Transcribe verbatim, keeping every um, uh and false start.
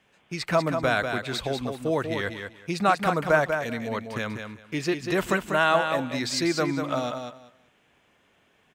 He's coming, He's coming back. back. We're just We're holding just the fort, fort here. here. He's, He's not, not coming, coming back, back anymore, Tim. Tim. Is it, Is it different, different now? And do you see them... Uh,